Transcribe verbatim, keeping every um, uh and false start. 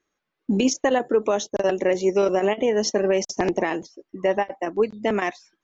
Vista la proposta del regidor de l'Àrea de Serveis Centrals, de data vuit de març